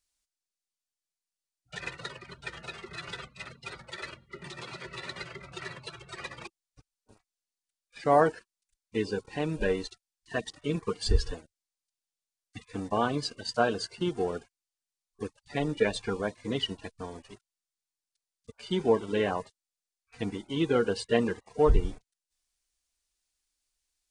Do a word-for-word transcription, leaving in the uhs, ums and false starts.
Shark is a pen-based text input system. It combines a stylus keyboard with pen gesture recognition technology. The keyboard layout can be either the standard QWERTY